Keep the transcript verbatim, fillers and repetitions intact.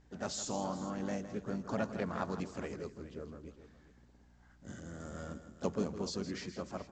da sonno elettrico, ancora tremavo di freddo quel giorno lì. Uh, dopo un po' sono riuscito a far